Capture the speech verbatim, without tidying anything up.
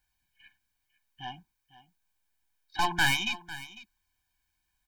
Đấy. Đấy. Sau này